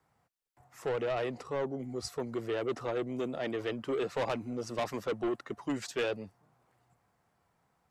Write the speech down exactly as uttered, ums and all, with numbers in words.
Vor der Eintragung muss vom Gewerbetreibenden ein eventuell vorhandenes Waffenverbot geprüft werden.